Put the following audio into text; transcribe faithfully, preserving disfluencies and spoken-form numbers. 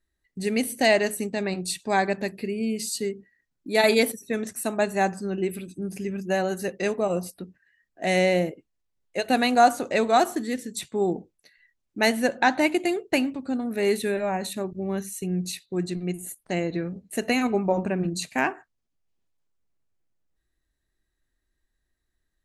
de mistério, assim, também, tipo Agatha Christie. E aí, esses filmes que são baseados no livro, nos livros delas, eu, eu gosto. É, eu também gosto, eu gosto disso, tipo, mas eu- até que tem um tempo que eu não vejo, eu acho, algum assim, tipo, de mistério. Você tem algum bom pra me indicar?